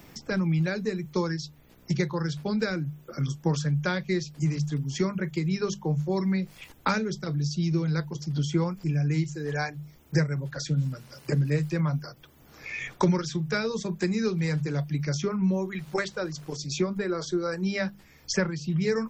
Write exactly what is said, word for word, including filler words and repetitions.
lista nominal de electores y que corresponde al, a los porcentajes y distribución requeridos conforme a lo establecido en la Constitución y la Ley Federal de Revocación de mandato. De, de mandato. Como resultados obtenidos mediante la aplicación móvil puesta a disposición de la ciudadanía, se recibieron